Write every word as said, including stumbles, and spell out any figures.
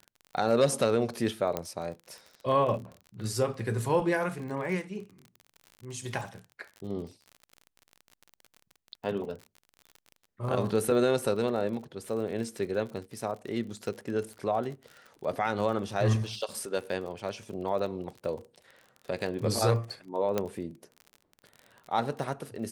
انا بستخدمه كتير فعلا ساعات. اه بالظبط كده، فهو بيعرف النوعيه دي مش بتاعتك. امم حلو ده. انا كنت اه بستخدم دايما استخدمها، انا ايام ما كنت بستخدم انستجرام كان في ساعات ايه بوستات كده تطلع لي، وفعلا هو انا مش عايز اشوف اه الشخص ده فاهم، او مش عايز اشوف النوع ده من المحتوى، فكان بيبقى فعلا بالظبط. الموضوع ده مفيد. عارف انت حتى في